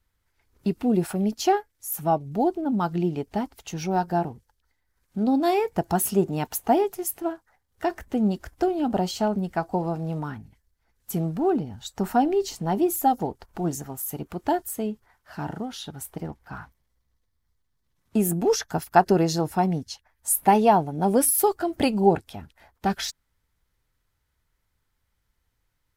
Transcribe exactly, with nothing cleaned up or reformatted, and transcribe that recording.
И пули Фомича свободно могли летать в чужой огород. Но на это последнее обстоятельство как-то никто не обращал никакого внимания. Тем более, что Фомич на весь завод пользовался репутацией хорошего стрелка. Избушка, в которой жил Фомич, стояла на высоком пригорке, так что